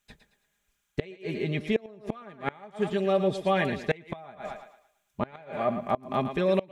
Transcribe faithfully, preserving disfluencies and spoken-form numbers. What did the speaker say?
Stay, and you're feeling fine. My oxygen level's fine. I stay five. My, I'm, I'm, I'm feeling okay.